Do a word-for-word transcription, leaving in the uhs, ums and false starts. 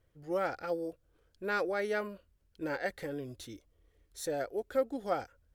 buro a awo na wayam na ɛka no nti. Sɛ woka gu hɔ a